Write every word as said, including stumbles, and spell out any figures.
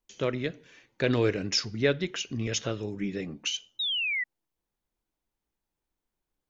història que no eren soviètics ni estatunidencs.